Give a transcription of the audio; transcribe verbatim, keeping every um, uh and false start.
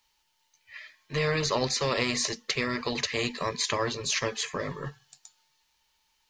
There is also a satirical take on Stars and Stripes Forever.